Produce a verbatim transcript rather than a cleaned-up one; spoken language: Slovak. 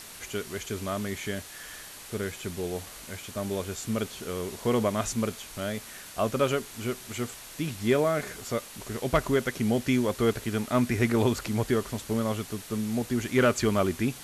ešte, ešte známejšie, ktoré ešte bolo, ešte tam bola, že smrť, choroba na smrť, hej. Ale teda, že, že, že v tých dielách sa opakuje taký motív, a to je taký ten anti-hegelovský motív, ako som spomínal, že to ten motív, že iracionality.